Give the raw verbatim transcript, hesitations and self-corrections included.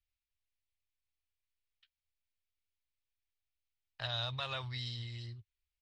อ่ามาลาวี